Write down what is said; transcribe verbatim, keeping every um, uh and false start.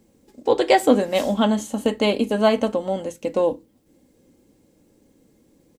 ポッドキャストでね、お話しさせていただいたと思うんですけど、